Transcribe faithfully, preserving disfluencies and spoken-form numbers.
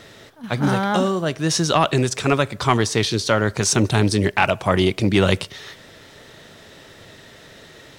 uh-huh. I can be like, oh, like this is, aw-. and it's kind of like a conversation starter because sometimes when you're at a party, it can be like,